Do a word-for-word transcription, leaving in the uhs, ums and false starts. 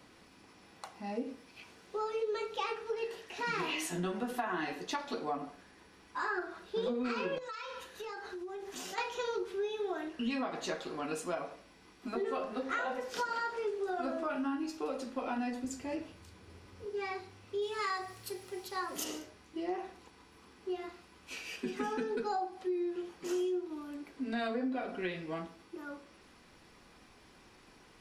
Hey? What is my Cadbury card? Yes, a number five, the chocolate one. Oh, he, I like chocolate one. I can green one. You have a chocolate one as well. Look no, what, look I'm what, one. Look what Nanny's bought to put on Edward's cake. Yeah, you have to put out one. Yeah? Yeah. We haven't got a blue, green one. No, we haven't got a green one. No.